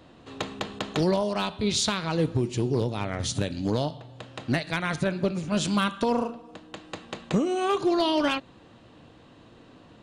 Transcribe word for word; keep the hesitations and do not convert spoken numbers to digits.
Kula ora pisah kali bojo kula Kanastren. Mula nek Kanastren pun wis matur, "Eh, kula ora